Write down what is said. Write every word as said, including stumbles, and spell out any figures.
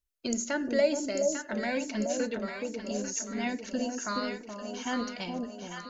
In some places, American food is generically called hand egg.